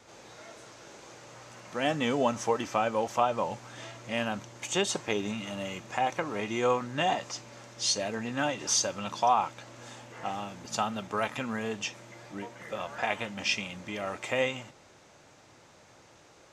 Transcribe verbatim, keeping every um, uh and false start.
Brand new, one forty-five oh fifty, and I'm participating in a Packet Radio Net Saturday night at seven o'clock. Uh, it's on the Breckenridge uh, Packet Machine, B R K